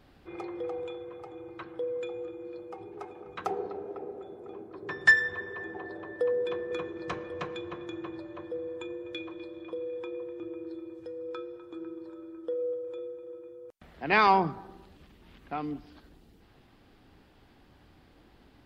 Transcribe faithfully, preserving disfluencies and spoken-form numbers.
And now comes